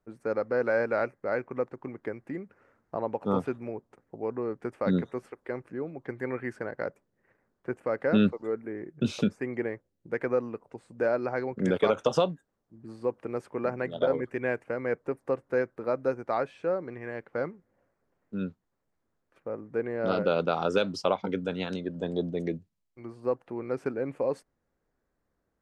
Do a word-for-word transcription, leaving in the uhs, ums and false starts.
مش زي باقي العيال. العيال العيال كلها بتاكل من الكانتين، انا اه. بقتصد موت. فبقول له بتدفع كام، مم. بتصرف كام في اليوم؟ والكانتين رخيص هناك عادي. تدفع كام؟ مم. فبيقول لي خمسين جنيه. ده كده الاقتصاد، ده اقل حاجه ممكن ده كده يدفعها. اقتصد. بالظبط. الناس كلها هناك يا بقى لهوي. ميتينات، فاهم؟ هي بتفطر تتغدى تتعشى من هناك، فاهم؟ مم. لا فالدنيا. ده ده عذاب بصراحة، جدا يعني، جدا جدا جدا. بالظبط. والناس الانف اصلا